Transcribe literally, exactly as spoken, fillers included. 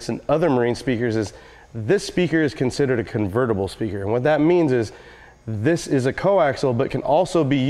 and other marine speakers is this speaker is considered a convertible speaker. And what that means is this is a coaxial, but can also be